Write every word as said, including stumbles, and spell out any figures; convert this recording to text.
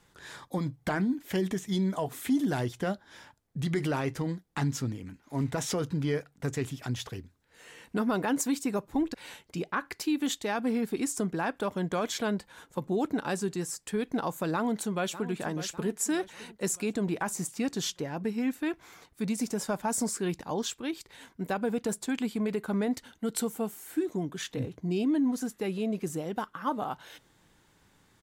Und dann fällt es ihnen auch viel leichter, die Begleitung anzunehmen. Und das sollten wir tatsächlich anstreben. Nochmal ein ganz wichtiger Punkt. Die aktive Sterbehilfe ist und bleibt auch in Deutschland verboten, also das Töten auf Verlangen, zum Beispiel durch eine Spritze. Es geht um die assistierte Sterbehilfe, für die sich das Verfassungsgericht ausspricht. Und dabei wird das tödliche Medikament nur zur Verfügung gestellt. Nehmen muss es derjenige selber, aber